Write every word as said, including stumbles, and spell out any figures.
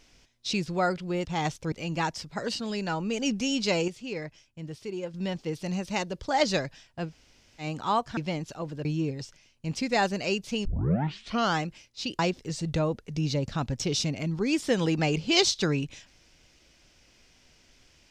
She's worked with pastors and got to personally know many D Js here in the city of Memphis and has had the pleasure of doing all kinds of events over the years. In two thousand eighteen, time, she Life is a Dope D J competition and recently made history